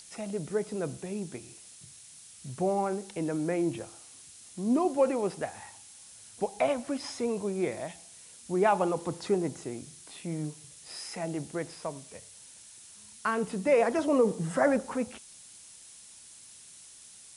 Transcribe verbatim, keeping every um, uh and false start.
celebrating a baby born in a manger. Nobody was there. But every single year, we have an opportunity to celebrate something. And today, I just want to very quick